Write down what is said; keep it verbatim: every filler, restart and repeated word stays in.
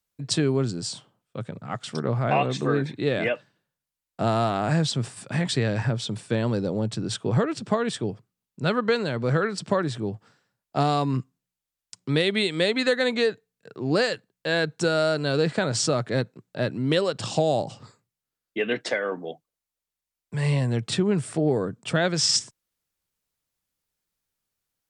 to, what is this? Fucking Oxford, Ohio, Oxford. I believe. Yeah. Yep. Uh, I have some, actually I have some family that went to the school. Heard it's a party school. Never been there, but heard it's a party school. Um, maybe, maybe they're going to get lit at, uh, no, they kind of suck at, at Millet Hall. Yeah. They're terrible. Man, they're two and four. Travis